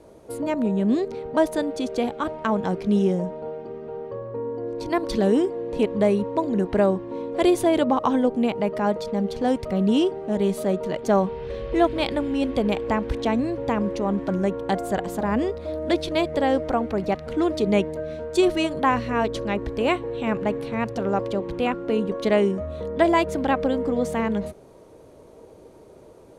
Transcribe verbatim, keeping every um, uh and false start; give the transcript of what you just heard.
ស្ញាំញញឹមបើសិនជាចេះអត់អោនឲ្យគ្នាឆ្នាំឆ្លូវធាតុដីពងមនុស្សប្រុសរាសីរបស់អស់លោកអ្នកដែលកើតឆ្នាំឆ្លូវថ្ងៃនេះរាសីធ្លាក់ចុះលោកអ្នកនឹងមានតែអ្នកតាមផ្ចាញ់តាមជាន់បន្លិចឥតស្រក់ស្រានដូច្នេះត្រូវប្រុងប្រយ័ត្នខ្លួនជានិច្ចជៀសវាងដើរហើរឆ្ងាយផ្ទះហាមដាច់ខាតត្រឡប់ចូលផ្ទះពេលយប់ជ្រៅដោយឡែកសម្រាប់រឿងគ្រួសារនឹង